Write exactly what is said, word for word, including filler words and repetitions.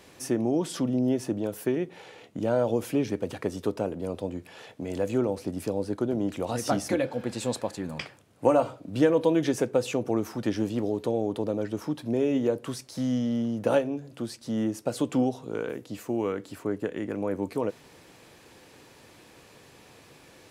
Ces mots, souligner ses bienfaits, il y a un reflet, je ne vais pas dire quasi total, bien entendu, mais la violence, les différences économiques, le racisme. Mais pas que la compétition sportive, donc. Voilà, bien entendu que j'ai cette passion pour le foot et je vibre autant autour d'un match de foot, mais il y a tout ce qui draine, tout ce qui se passe autour, euh, qu'il faut, euh, qu'il faut également évoquer.